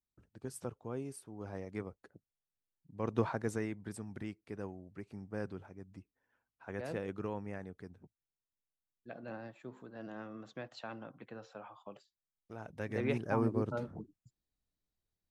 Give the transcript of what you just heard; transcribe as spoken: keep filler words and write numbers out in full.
ديكستر كويس وهيعجبك. برضو حاجة زي بريزون بريك كده وبريكنج باد والحاجات دي، حاجات فيها بجد. إجرام يعني وكده. لا ده هشوفه، ده انا ما سمعتش عنه قبل كده الصراحة خالص. لا ده ده جميل بيحكي عن قوي ايه برضو. طيب؟